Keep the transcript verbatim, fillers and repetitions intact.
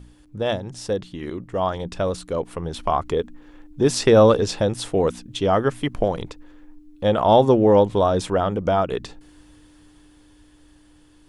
"Then," said Hugh, drawing a telescope from his pocket, "this hill is henceforth Geography Point, and all the world lies round about it."